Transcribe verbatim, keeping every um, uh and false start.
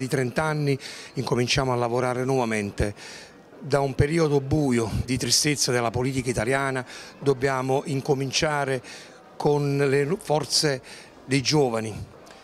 Di trenta anni incominciamo a lavorare nuovamente. Da un periodo buio di tristezza della politica italiana dobbiamo incominciare con le forze dei giovani,